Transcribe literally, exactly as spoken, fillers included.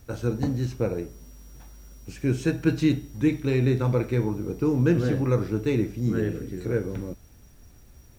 la sardine disparaît. Parce que cette petite, dès qu'elle est embarquée à bord du bateau, même ouais. si vous la rejetez, elle est finie, ouais, elle crève.